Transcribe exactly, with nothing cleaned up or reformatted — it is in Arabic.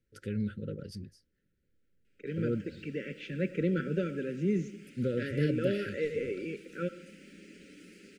كريم محمود عبد العزيز. كريم كده اكشنات كريم محمود عبد العزيز اللي هو